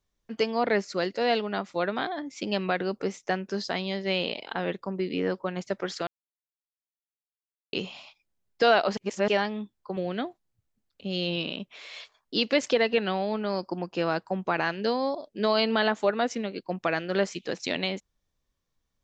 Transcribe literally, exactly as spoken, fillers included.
tengo resuelto de alguna forma. Sin embargo, pues tantos años de haber convivido con esta persona, eh, toda, o sea, que se quedan como uno. eh, y pues quiera que no, uno como que va comparando, no en mala forma, sino que comparando las situaciones